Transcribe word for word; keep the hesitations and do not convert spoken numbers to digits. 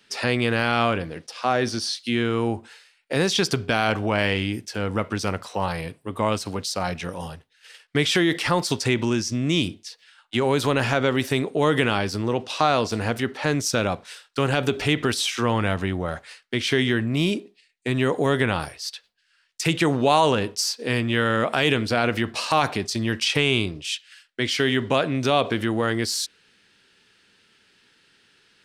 hanging out and their ties askew. And it's just a bad way to represent a client, regardless of which side you're on. Make sure your counsel table is neat. You always want to have everything organized in little piles and have your pen set up. Don't have the papers strewn everywhere. Make sure you're neat and you're organized. Take your wallets and your items out of your pockets and your change. Make sure you're buttoned up if you're wearing a suit.